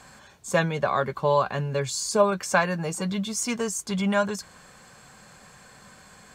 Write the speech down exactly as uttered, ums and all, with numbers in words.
send me the article, and they're so excited, and they said, did you see this? Did you know this?